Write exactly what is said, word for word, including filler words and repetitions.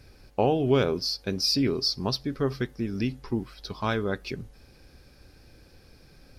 All valves and seals must be perfectly leak-proof to high vacuum.